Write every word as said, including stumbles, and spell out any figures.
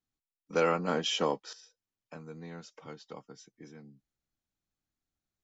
There are no shops and the nearest post office is in